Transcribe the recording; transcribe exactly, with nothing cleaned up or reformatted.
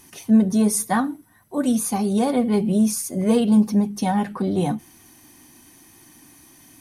Deg tmedyazt-a, ur yesɛi ara bab-is d ayla n tmetti ar kulli.